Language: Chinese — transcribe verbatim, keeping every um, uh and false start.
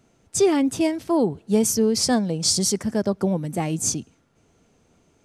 既然天父、耶稣、圣灵时时刻刻都跟我们在一起，